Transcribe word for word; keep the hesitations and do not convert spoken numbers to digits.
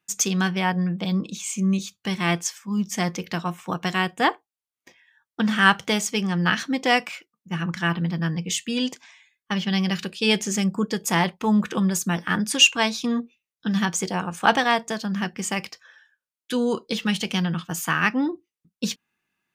Thema werden, wenn ich sie nicht bereits frühzeitig darauf vorbereite und habe deswegen am Nachmittag, wir haben gerade miteinander gespielt, habe ich mir dann gedacht, okay, jetzt ist ein guter Zeitpunkt, um das mal anzusprechen und habe sie darauf vorbereitet und habe gesagt, du, ich möchte gerne noch was sagen. Ich